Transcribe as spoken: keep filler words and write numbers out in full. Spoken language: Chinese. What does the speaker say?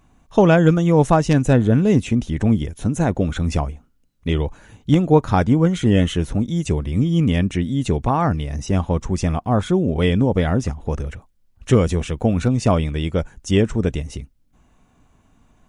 后来人们又发现在人类群体中也存在共生效应。例如英国卡迪温实验室从一九零一年至一九八二年先后出现了二十五位诺贝尔奖获得者，这就是共生效应的一个杰出的典型。